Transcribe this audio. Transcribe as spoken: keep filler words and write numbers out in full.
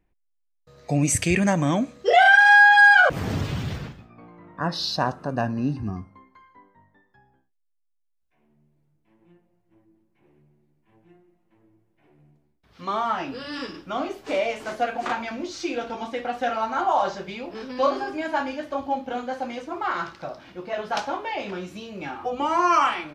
Com o isqueiro na mão? Não! A chata da minha irmã. Mãe, hum. não esqueça a senhora comprar minha mochila que eu mostrei pra senhora lá na loja, viu? Uhum. Todas as minhas amigas estão comprando dessa mesma marca. Eu quero usar também, mãezinha. Ô, mãe!